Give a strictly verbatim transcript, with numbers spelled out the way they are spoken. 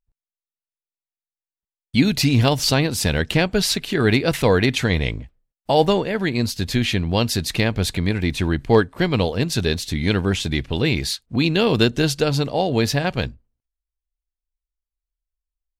U T Health Science Center Campus Security Authority Training. Although every institution wants its campus community to report criminal incidents to university police, we know that this doesn't always happen.